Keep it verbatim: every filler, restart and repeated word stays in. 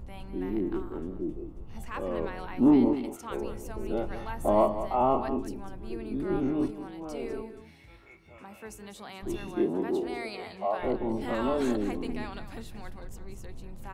thing that um, has happened in my life, and it's taught me so many different lessons, and what do you want to be when you grow up, and what you want to do. My first initial answer was a veterinarian, but now I think I want to push more towards the researching side.